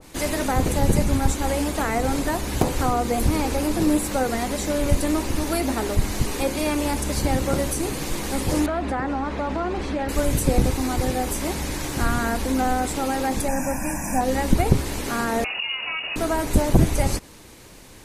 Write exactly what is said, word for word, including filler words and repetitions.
যাদের বাচ্চা আছে তোমরা সবাই কিন্তু আয়রনটা খাওয়াবে, হ্যাঁ এটা কিন্তু মিস করবে না, এটা শরীরের জন্য খুবই ভালো। এটাই আমি আজকে শেয়ার করেছি, তোমরা জানো তবুও আমি শেয়ার করেছি এটা তোমাদের কাছে। আর তোমরা সবাই বাচ্চার প্রতি খেয়াল রাখবে, আর বাচ্চা আছে চেষ্টা